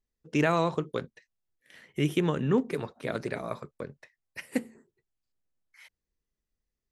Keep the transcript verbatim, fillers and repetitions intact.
tirado abajo el puente. Y dijimos, nunca hemos quedado tirados abajo el puente.